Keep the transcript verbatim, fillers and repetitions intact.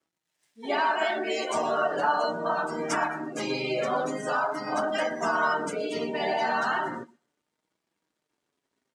Ja, wenn wir Urlaub machen, packen wir uns ab und dann fahren wir an.